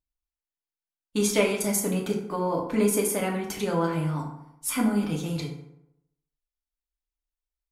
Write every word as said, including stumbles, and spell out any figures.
이스라엘 자손이 듣고 블레셋 사람을 두려워하여 사무엘에게 이르되